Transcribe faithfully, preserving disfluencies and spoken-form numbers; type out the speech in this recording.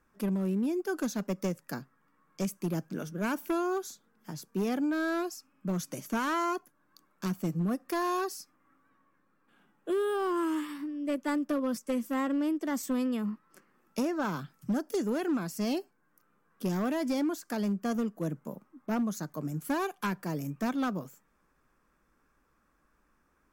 Cualquier movimiento que os apetezca. Estirad los brazos, las piernas, bostezad, haced muecas. Uh, de tanto bostezar me entra sueño. Eva, no te duermas, ¿eh? Que ahora ya hemos calentado el cuerpo. Vamos a comenzar a calentar la voz.